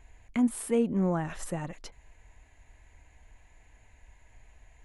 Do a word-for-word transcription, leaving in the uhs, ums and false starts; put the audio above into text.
and Satan laughs at it.